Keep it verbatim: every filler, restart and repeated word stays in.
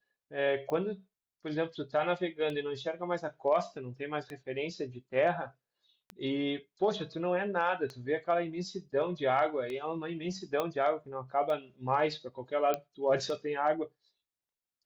É, quando, por exemplo, tu tá navegando e não enxerga mais a costa, não tem mais referência de terra, e, poxa, tu não é nada, tu vê aquela imensidão de água, e é uma imensidão de água que não acaba mais, para qualquer lado que tu olha só tem água.